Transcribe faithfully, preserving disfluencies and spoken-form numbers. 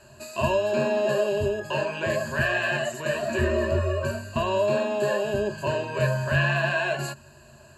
Oh, only crabs will do. Oh, oh, with crabs.